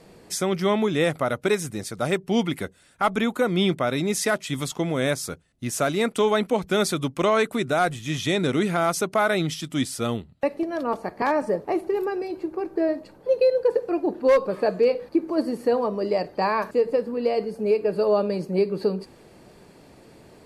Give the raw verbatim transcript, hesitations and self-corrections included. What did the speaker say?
A eleição de uma mulher para a presidência da República abriu caminho para iniciativas como essa e salientou a importância do pró-equidade de gênero e raça para a instituição. Aqui na nossa casa é extremamente importante. Ninguém nunca se preocupou para saber que posição a mulher está, se as mulheres negras ou homens negros são